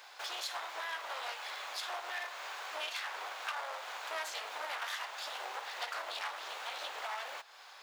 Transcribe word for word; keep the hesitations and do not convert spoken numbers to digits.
พี่ชอบมากเลยชอบมากเลยถังเอาตัวเสียงพูดเนี่ยมาขัดผิวแล้วก็มีเอาหินและหินร้อน